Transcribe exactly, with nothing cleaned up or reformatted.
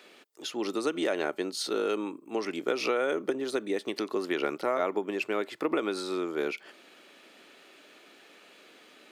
służy do zabijania, więc y, możliwe, że będziesz zabijać nie tylko zwierzęta, albo będziesz miał jakieś problemy z, wiesz,